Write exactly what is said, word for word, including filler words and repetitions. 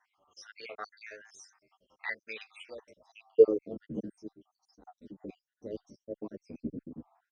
and make sure that